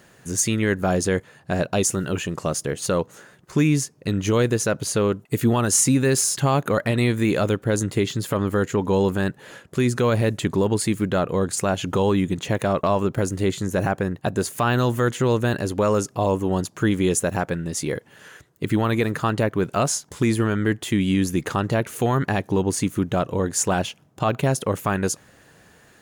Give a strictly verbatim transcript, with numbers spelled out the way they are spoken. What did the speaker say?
the senior advisor at Iceland Ocean Cluster. So please enjoy this episode. If you want to see this talk or any of the other presentations from the Virtual Goal event, please go ahead to globalseafood.org slash goal. You can check out all of the presentations that happened at this final virtual event, as well as all of the ones previous that happened this year. If you want to get in contact with us, please remember to use the contact form at globalseafood.org slash podcast or find us